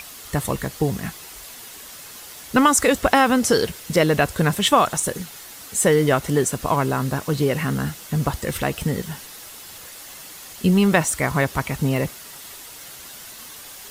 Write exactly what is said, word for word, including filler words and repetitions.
hittar folk att bo med. När man ska ut på äventyr gäller det att kunna försvara sig, säger jag till Lisa på Arlanda och ger henne en butterfly-kniv. I min väska har jag packat ner ett